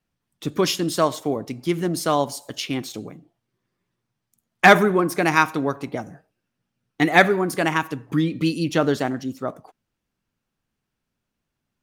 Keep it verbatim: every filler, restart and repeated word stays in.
to push themselves forward, to give themselves a chance to win. Everyone's going to have to work together. And everyone's going to have to be each other's energy throughout the course.